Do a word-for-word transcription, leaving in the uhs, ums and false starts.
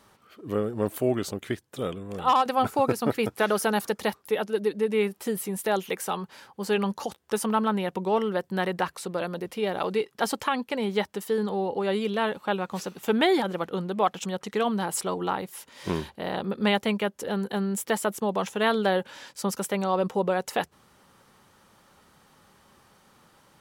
Var det en fågel som kvittrade? Eller vad? Ja, det var en fågel som kvittrade och sen efter trettio, det, det, det är tidsinställt liksom. Och så är det någon kotte som ramlar ner på golvet när det är dags att börja meditera. Och det, alltså tanken är jättefin och, och jag gillar själva konceptet. För mig hade det varit underbart eftersom jag tycker om det här slow life. Mm. Eh, men jag tänker att en, en stressad småbarnsförälder som ska stänga av en påbörjad tvätt